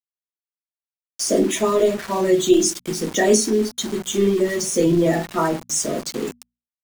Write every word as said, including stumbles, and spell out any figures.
Centralia College East is adjacent to the Junior Senior High facility.